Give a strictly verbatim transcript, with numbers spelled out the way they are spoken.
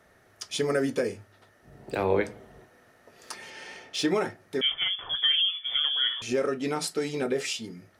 Šimone, vítej. Ahoj. Šimone, ty že rodina stojí nade vším.